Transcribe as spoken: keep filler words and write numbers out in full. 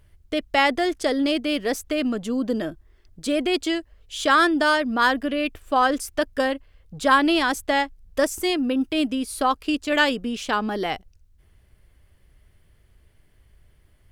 ते पैदल चलने दे रस्ते मजूद न जेह्‌दे च शानदार मार्गरेट फाल्स तक्कर जाने आस्तै दस्सें मिंटें दी सौखी चढ़ाई बी शामल ऐ।